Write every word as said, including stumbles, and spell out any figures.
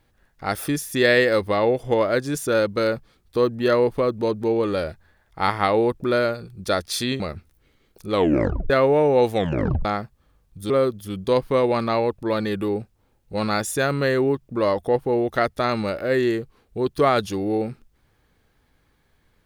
Afi siae eʋawo xɔ edzi se be tɔgbuiawo ƒe gbɔgbɔwo le ahawo kple dzatsi me. Le wɔwɔ vɔ me la, du kple dudɔ ƒe wɔnawo kplɔnɛ ɖo. Wɔna sia mee wokplɔa kɔƒewo katã me eye wotoa dzo wo.